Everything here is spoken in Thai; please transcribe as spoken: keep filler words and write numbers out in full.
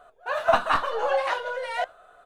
รู้แล้วรู้แล้ว